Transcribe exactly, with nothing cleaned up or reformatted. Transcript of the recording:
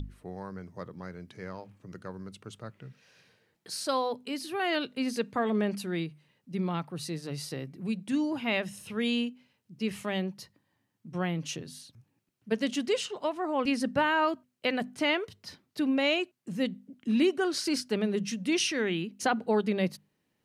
reform and what it might entail from the government's perspective? So Israel is a parliamentary democracy, as I said. We do have three different branches. But the judicial overhaul is about an attempt to make the legal system and the judiciary subordinate